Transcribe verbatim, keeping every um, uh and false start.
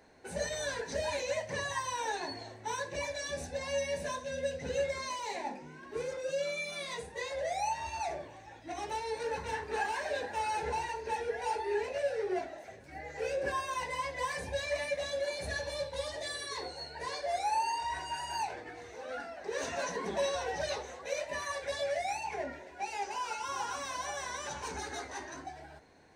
Two, three, you come. Okay, now experience of the repeater. Release, release. Now, I'm going to come down and I'm going to come down. Record, and now experience the release of the Buddha.